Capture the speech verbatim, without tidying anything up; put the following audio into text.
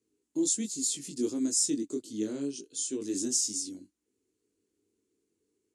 Ensuite, il suffit de ramasser les coquillages sur les incisions.